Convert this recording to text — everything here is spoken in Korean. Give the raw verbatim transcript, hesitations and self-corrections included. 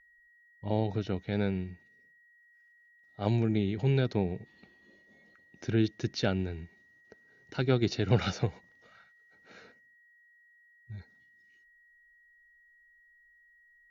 어, 그죠. 걔는 아무리 혼내도 들, 듣지 않는 타격이 제로라서.